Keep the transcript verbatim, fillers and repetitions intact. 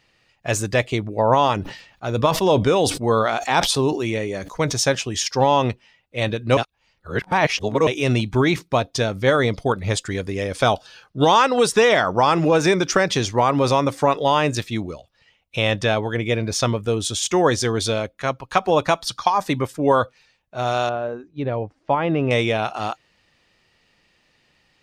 as the decade wore on. Uh, the Buffalo Bills were uh, absolutely a, a quintessentially strong and no in the brief but uh, very important history of the A F L. Ron was there. Ron was in the trenches. Ron was on the front lines, if you will. And uh, we're going to get into some of those uh, stories. There was a couple, couple of cups of coffee before, uh, you know, finding a, a,